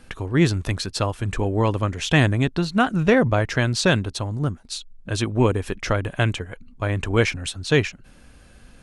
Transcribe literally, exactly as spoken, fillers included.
Practical reason thinks itself into a world of understanding, it does not thereby transcend its own limits, as it would if it tried to enter it by intuition or sensation.